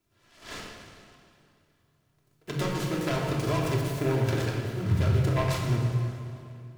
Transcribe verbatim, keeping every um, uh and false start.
En dat is met jouw gedrag in vorm gegeven, met jouw interactie